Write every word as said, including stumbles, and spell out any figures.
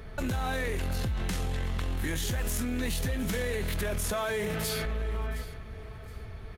Neid. Wir schätzen nicht den Weg der Zeit.